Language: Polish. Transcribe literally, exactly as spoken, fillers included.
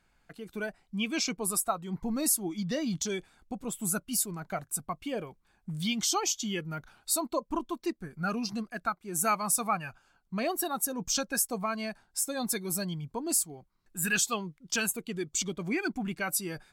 takie, które nie wyszły poza stadium pomysłu, idei czy po prostu zapisu na kartce papieru. W większości jednak są to prototypy na różnym etapie zaawansowania, mające na celu przetestowanie stojącego za nimi pomysłu. Zresztą często, kiedy przygotowujemy publikacje